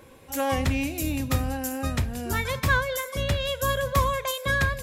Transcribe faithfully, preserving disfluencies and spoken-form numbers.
கனிவ